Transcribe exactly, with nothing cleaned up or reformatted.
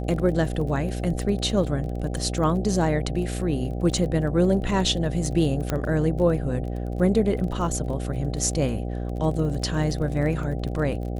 Edward left a wife and three children, but the strong desire to be free, which had been a ruling passion of his being from early boyhood, rendered it impossible for him to stay, although the ties were very hard to break.